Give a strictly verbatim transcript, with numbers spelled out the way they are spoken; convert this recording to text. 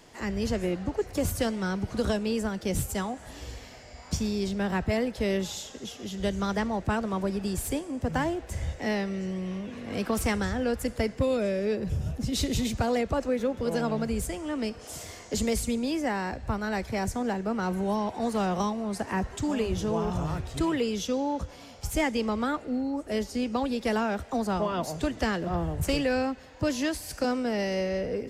Année, j'avais beaucoup de questionnements, beaucoup de remises en question. Puis je me rappelle que je, je, je demandais à mon père de m'envoyer des signes, peut-être, euh, inconsciemment, là, tu sais, peut-être pas... Euh, je, je parlais pas tous les jours pour oh. dire « envoie-moi des signes », là, mais je me suis mise, à, pendant la création de l'album, à voir onze heures onze à tous oh, les jours. Wow, okay. Tous les jours. Puis tu sais, à des moments où euh, je dis « bon, il est quelle heure? onze heures onze. Wow. » Tout le temps, là. Oh, okay. Tu sais, là, pas juste comme... Euh,